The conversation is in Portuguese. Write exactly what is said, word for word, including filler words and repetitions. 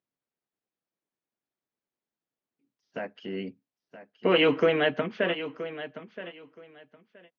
Saquei. Pô, e o clima é tão diferente, e o clima é tão diferente, e o clima é tão diferente.